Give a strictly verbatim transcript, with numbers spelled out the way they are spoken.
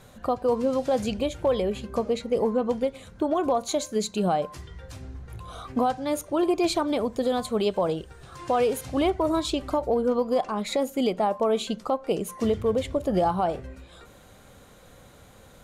শিক্ষককে অভিভাবকরা জিজ্ঞেস করলেও শিক্ষকের সাথে অভিভাবকদের তুমুল বচসার সৃষ্টি হয়। ঘটনায় স্কুল গেটের সামনে উত্তেজনা ছড়িয়ে পড়ে। পরে স্কুলের প্রধান শিক্ষক অভিভাবকদের আশ্বাস দিলে তারপরে শিক্ষককে স্কুলে প্রবেশ করতে দেওয়া হয়।